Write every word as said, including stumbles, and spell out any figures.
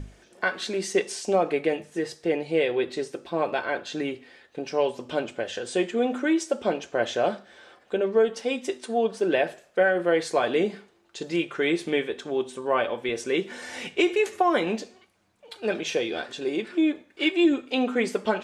actually sits snug against this pin here, which is the part that actually controls the punch pressure. So to increase the punch pressure, I'm going to rotate it towards the left very, very slightly. To decrease, move it towards the right, obviously. If you find, let me show you actually, if you if you increase the punch